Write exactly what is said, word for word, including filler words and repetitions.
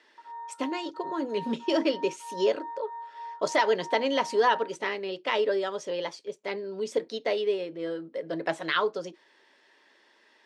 Están ahí como en el medio del desierto. O sea, bueno, están en la ciudad porque están en el Cairo, digamos, se ve la ci están muy cerquita ahí de de de donde pasan autos y